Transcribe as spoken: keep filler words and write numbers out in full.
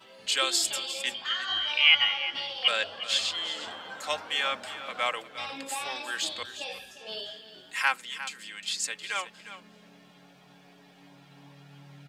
just in but she called me up about a week before we were supposed to have the interview, and she said, you know,